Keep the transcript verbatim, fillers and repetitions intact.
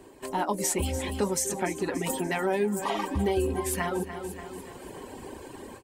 Uh, obviously, the horses are very good at making their own neighing sound.